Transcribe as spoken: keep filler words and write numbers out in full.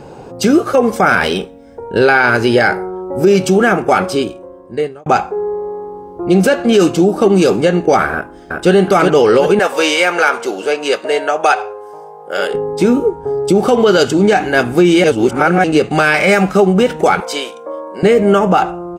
chứ không phải là gì ạ? À? Vì chú làm quản trị nên nó bận. Nhưng rất nhiều chú không hiểu nhân quả, cho nên toàn đổ lỗi là vì em làm chủ doanh nghiệp nên nó bận. À, chứ chú không bao giờ chú nhận là vì em chủ doanh nghiệp mà em không biết quản trị nên nó bận.